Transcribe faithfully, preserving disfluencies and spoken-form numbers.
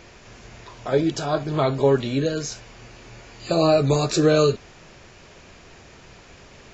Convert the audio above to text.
Are you talking about gorditas? Y'all have mozzarella